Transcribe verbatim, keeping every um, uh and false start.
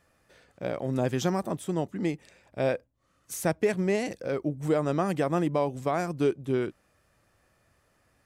Euh, on n'avait jamais entendu ça non plus, mais euh, ça permet euh, au gouvernement, en gardant les bars ouverts, de... de